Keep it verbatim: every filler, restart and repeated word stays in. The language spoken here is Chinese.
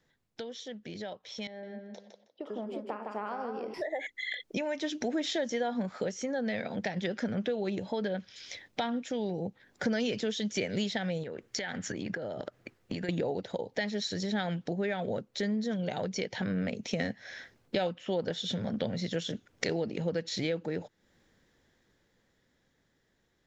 都是比较偏，就可能是打杂而已。因为就是不会涉及到很核心的内容，感觉可能对我以后的帮助，可能也就是简历上面有这样子一个一个由头，但是实际上不会让我真正了解他们每天要做的是什么东西，就是给我的以后的职业规划。